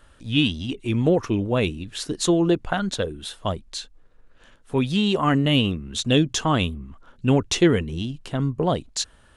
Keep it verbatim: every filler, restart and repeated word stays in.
Ye immortal waves that saw Lepanto's fight. For ye are names no time nor tyranny can blight.